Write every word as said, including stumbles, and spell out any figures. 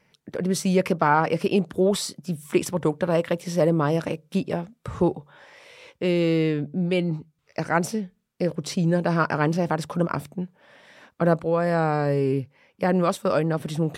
Og det vil sige, at jeg kan bare, jeg kan bruge de fleste produkter, der er ikke rigtig særlig meget, jeg reagerer på. Øh, men renserutiner, der har renser jeg faktisk kun om aftenen. Og der bruger jeg, øh, jeg har nu også fået øjnene op for de sådan nogle